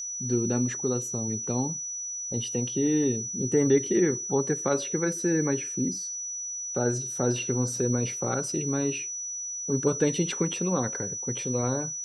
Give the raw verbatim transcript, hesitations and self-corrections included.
do, da musculação. Então, a gente tem que entender que vão ter fases que vai ser mais difícil, fases, fases que vão ser mais fáceis, mas o importante é a gente continuar, cara. Continuar